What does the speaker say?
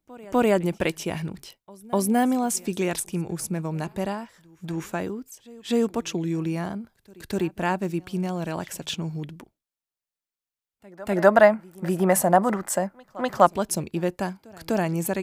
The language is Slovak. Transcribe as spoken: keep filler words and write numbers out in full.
poriadne pretiahnuť. Oznámila s figliarským úsmevom na perách, dúfajúc, že ju počul Julián, ktorý práve vypínal relaxačnú hudbu. Tak dobre, vidíme sa na budúce. Mykla plecom Iveta, ktorá